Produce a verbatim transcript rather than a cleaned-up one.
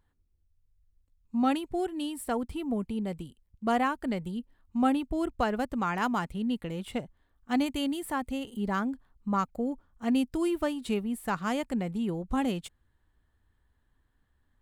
મણિપુરની સૌથી મોટી નદી, બરાક નદી, મણિપુર પર્વતમાળામાંથી નીકળે છે અને તેની સાથે ઇરાંગ, માકુ અને તુઈવઈ જેવી સહાયક નદીઓ ભળે છે.